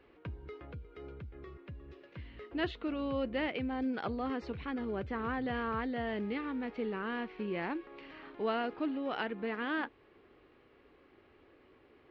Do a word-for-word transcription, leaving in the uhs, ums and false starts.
نشكر دائما الله سبحانه وتعالى على نعمة العافية، وكل أربعاء